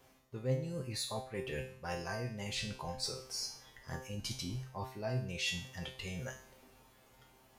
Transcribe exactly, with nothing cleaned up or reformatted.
The venue is operated by Live Nation Concerts, an entity of Live Nation Entertainment.